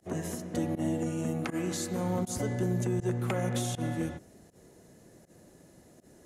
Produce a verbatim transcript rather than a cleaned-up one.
With dignity and grace, now I'm slipping through the cracks of your